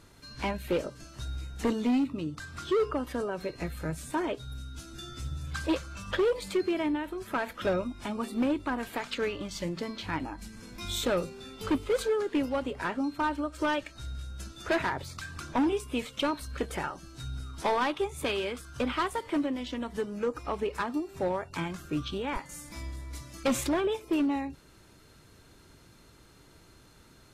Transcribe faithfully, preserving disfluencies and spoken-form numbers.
and failed. Believe me, you gotta love it at first sight. It claims to be an iPhone five clone and was made by the factory in Shenzhen, China. So, could this really be what the iPhone five looks like? Perhaps. Only Steve Jobs could tell. All I can say is, it has a combination of the look of the iPhone four and three G S. It's slightly thinner,